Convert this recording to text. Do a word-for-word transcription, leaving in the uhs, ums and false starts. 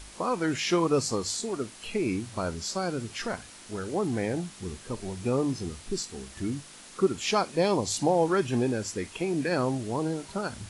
Father showed us a sort of cave by the side of the track, where one man, with a couple of guns and a pistol or two, could have shot down a small regiment as they came down one at a time.